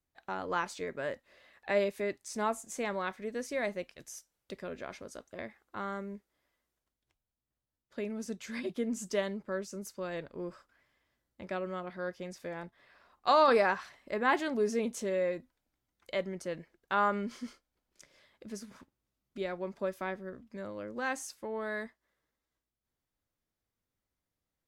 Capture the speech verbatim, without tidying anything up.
uh, last year, but I, if it's not Sam Lafferty this year, I think it's Dakota Joshua's up there. Um, plane was a Dragon's Den person's plane. Ooh, thank God I'm not a Hurricanes fan. Oh yeah, imagine losing to Edmonton. Um, if it's yeah one point five mil or less for